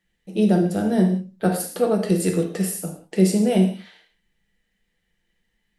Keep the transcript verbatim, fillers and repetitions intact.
이 남자는 랍스터가 되지 못했어. 대신에